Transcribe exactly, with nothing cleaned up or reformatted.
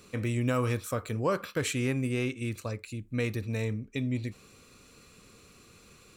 but you know his fucking work, especially in the eighties, like he made his name in music